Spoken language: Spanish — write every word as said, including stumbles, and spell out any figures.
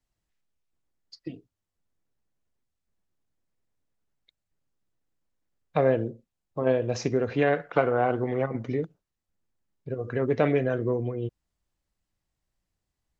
Sí. A ver, pues la psicología, claro, es algo muy amplio, pero creo que también es algo muy,